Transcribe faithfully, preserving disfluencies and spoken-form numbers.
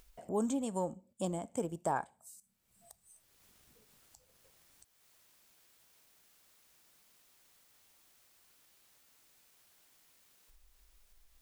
ஒன்றிணைவோம் என தெரிவித்தார்.